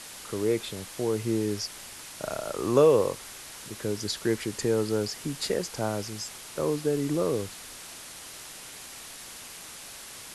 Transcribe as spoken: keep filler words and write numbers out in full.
correction for his uh, love, because the scripture tells us he chastises those that he loves.